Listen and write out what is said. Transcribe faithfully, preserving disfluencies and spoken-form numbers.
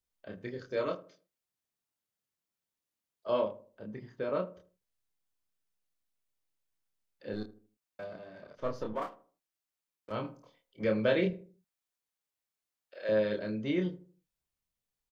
اديك اختيارات. اه اديك اختيارات. ال- آه، فرس البحر. تمام. جمبري. آه، القنديل.